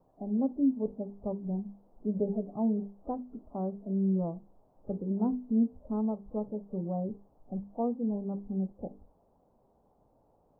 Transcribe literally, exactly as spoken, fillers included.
and nothing would have stopped them if they had only stuck to Paris and New York, but they must needs come up Flutters away and force the name upon a text.